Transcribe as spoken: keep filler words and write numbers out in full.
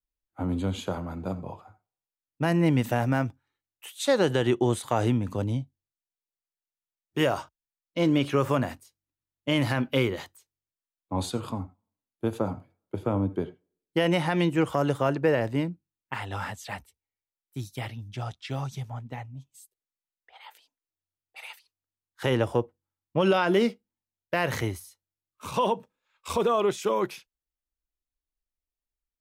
امین جان شرمندم واقعا. من نمیفهمم تو چرا داری عذرخواهی میکنی؟ بیا این میکروفونت، این هم ایرت. ناصر خان بفهمید بفهمید بریم. یعنی همینجور خالی خالی برویم؟ اعلی حضرت دیگر اینجا جای ماندن نیست، برویم برویم. خیلی خوب ملا علی برخیز. خب خدا رو شکر.